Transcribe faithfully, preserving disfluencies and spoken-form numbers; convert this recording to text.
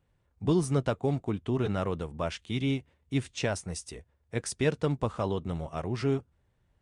Был знатоком культуры народов Башкирии и, в частности, экспертом по холодному оружию,